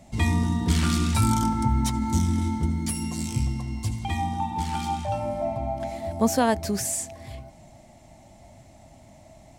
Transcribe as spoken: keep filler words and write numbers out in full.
Bonsoir à tous.